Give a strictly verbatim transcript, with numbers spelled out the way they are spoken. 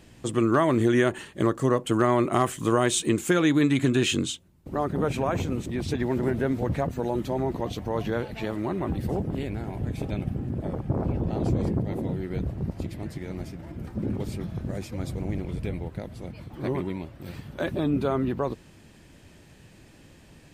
Husband Rowan Hillier, and I caught up to Rowan after the race in fairly windy conditions. Rowan, congratulations. You said you wanted to win a Devonport Cup for a long time. I'm quite surprised you actually haven't won one before. Yeah, no, I've actually done it. Uh, last race in profile here about six months ago, and I said, what's the race you most want to win? It was a Devonport Cup, so happy right. to win one. Yeah. And um, your brother...